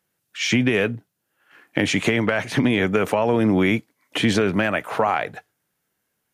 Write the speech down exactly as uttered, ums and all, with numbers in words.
She did. And she came back to me the following week. She says, man, I cried.